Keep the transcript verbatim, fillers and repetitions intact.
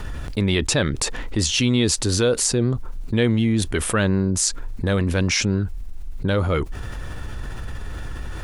In the attempt, his genius deserts him, no muse befriends, no invention, no hope.